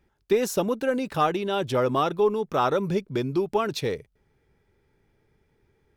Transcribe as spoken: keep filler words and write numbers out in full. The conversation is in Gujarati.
તે સમુદ્રની ખાડીના જળમાર્ગોનું પ્રારંભિક બિંદુ પણ છે.